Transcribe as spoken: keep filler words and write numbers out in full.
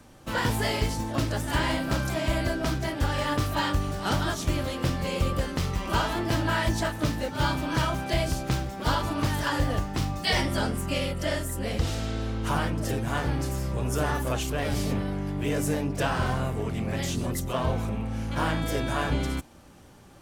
Vorsicht und das Teilen und Teilen und den Neuanfang. Auch nach schwierigen Wegen brauchen Gemeinschaft und wir brauchen auch dich, brauchen uns alle, denn sonst geht es nicht. Hand in Hand, unser Versprechen, wir sind da, wo die Menschen uns brauchen. Hand in Hand.